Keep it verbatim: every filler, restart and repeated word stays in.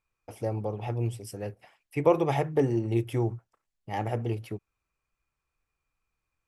افلام برضه، بحب المسلسلات. في برضه بحب اليوتيوب، يعني بحب اليوتيوب.